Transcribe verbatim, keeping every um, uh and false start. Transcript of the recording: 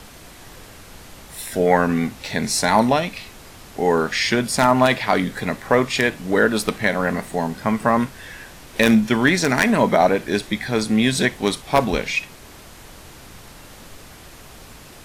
form can sound like, or should sound like, how you can approach it, where does the panorama form come from. And the reason I know about it is because music was published.